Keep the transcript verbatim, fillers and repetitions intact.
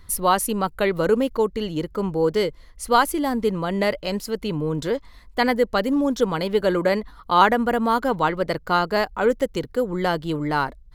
Swazi மக்கள் வறுமைக் கோட்டில் இருக்கும்போது ஸ்வாசிலாந்தின் மன்னர் எம்ஸ்வதி மூன்று தனது பதின்மூன்று மனைவிகளுடன் ஆடம்பரமாக வாழ்வதற்காக அழுத்தத்திற்கு உள்ளாகியுள்ளார்.